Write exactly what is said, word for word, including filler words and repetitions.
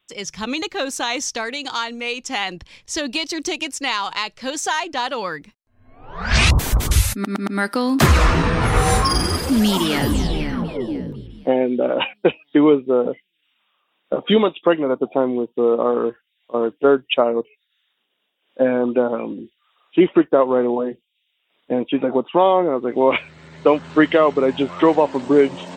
is coming to COSI starting on May tenth. So get your tickets now at cosi dot org. Merkel Media. And uh, she was uh, a few months pregnant at the time with uh, our our third child. And um, she freaked out right away. And she's like, "What's wrong?" And I was like, "Well, don't freak out, but I just drove off a bridge."